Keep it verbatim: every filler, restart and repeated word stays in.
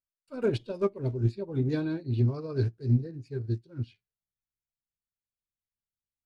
Fue arrestado por la policía boliviana y llevado a dependencias de tránsito.